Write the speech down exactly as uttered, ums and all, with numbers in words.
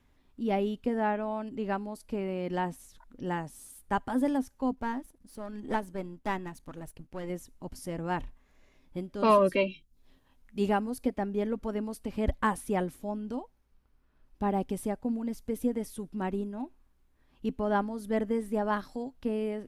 y ahí quedaron, digamos que las, las tapas de las copas son las ventanas por las que puedes observar. Entonces, oh, okay. digamos que también lo podemos tejer hacia el fondo para que sea como una especie de submarino y podamos ver desde abajo qué,